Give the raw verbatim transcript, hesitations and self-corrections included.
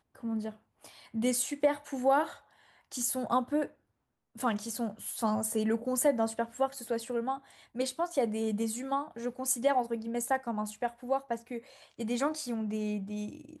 comment dire, des super pouvoirs qui sont un peu, enfin qui sont, enfin c'est le concept d'un super pouvoir que ce soit surhumain, mais je pense qu'il y a des, des humains, je considère entre guillemets ça comme un super pouvoir parce que il y a des gens qui ont des, des,